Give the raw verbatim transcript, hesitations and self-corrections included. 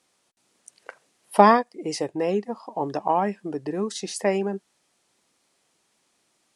Faak is it nedich om de eigen bedriuwssystemen